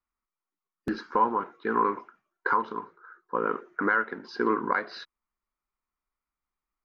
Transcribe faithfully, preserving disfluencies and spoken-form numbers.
He is former General Counsel for the American Civil Rights.